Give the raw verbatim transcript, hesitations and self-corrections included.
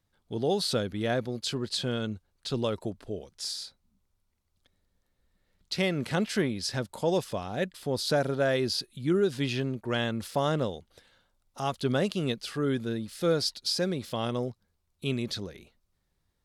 will also be able to return to local ports. Ten countries have qualified for Saturday's Eurovision Grand Final, after making it through the first semi-final in Italy.